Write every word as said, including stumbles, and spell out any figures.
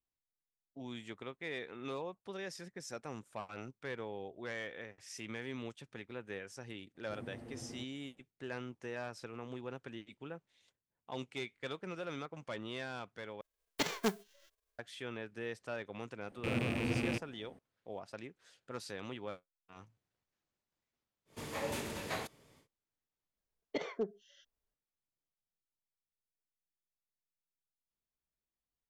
Uy, yo creo que no podría decir que sea tan fan, pero ué, eh, sí me vi muchas películas de esas y la verdad es que sí plantea hacer una muy buena película, aunque creo que no es de la misma compañía, pero Action es de esta de cómo entrenar a tu dragón. No sé si ya salió o va a salir, pero se ve muy buena.